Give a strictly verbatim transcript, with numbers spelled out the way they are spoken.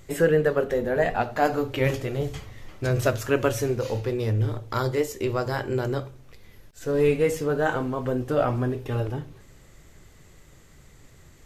ಮೈಸೂರಿಂದ ಬರ್ತಾ ಇದ್ದಾಳೆ. ಅಕ್ಕಾಗೂ ಕೇಳ್ತೀನಿ ನನ್ನ ಸಬ್ಸ್ಕ್ರೈಬರ್ಸ್ ಇಂದ ಒಪಿನಿಯನ್. ಆ ಗೈಸ್ ಇವಾಗ ನಾನು ಸೊ ಈ ಗೈಸ್ ಇವಾಗ ಅಮ್ಮ ಬಂತು, ಅಮ್ಮನಿಗೆ ಕೇಳಲ್ಲ.